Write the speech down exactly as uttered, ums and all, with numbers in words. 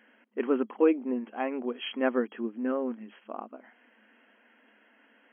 It was a poignant anguish never to have known his father.